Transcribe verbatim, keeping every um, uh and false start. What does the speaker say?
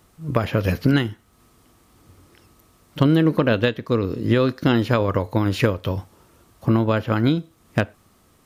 場所ですね。トンネルから出てくる蒸気機関車を録音しようと、この場所にや